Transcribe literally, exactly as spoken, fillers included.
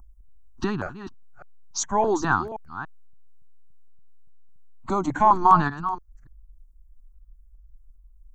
Data. Scrolls down. Go to Common.